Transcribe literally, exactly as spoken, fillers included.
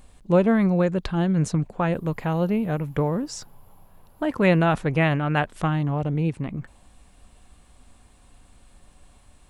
loitering away the time in some quiet locality out of doors, likely enough again on that fine autumn evening.